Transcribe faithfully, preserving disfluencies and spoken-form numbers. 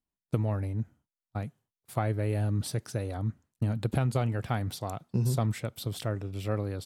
the morning, like five a.m., six a.m. You know, it depends on your time slot. Mm-hmm. Some ships have started as early as